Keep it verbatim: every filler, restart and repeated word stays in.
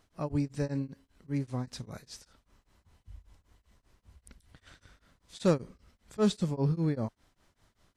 are we then revitalized? So, first of all, who we are.